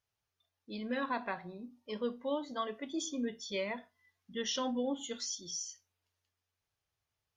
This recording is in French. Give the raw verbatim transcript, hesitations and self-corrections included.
Il meurt à Paris et repose dans le petit cimetière de Chambon-sur-Cisse.